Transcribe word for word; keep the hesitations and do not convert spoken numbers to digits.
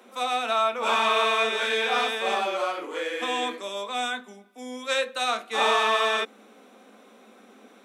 Falaloué, encore un coup pour étarquer.